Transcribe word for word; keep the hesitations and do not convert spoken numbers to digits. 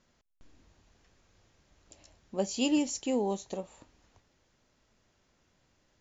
васильевский остров